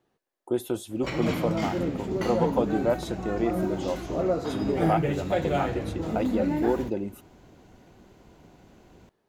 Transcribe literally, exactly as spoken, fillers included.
Questo sviluppo informatico provocò diverse teorie filosofiche, sviluppate da matematici agli albori dell'informatica.